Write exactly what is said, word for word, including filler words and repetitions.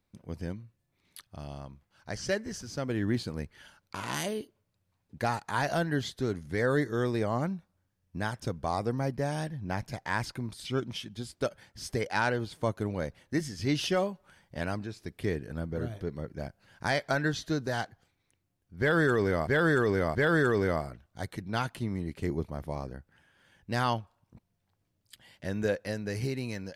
with him. Um, I said this to somebody recently. I got, I understood very early on not to bother my dad, not to ask him certain shit, just to stay out of his fucking way. This is his show, and I'm just a kid, and I better right. put my that. I understood that very early on, very early on, very early on. I could not communicate with my father. Now, and the and the hitting and the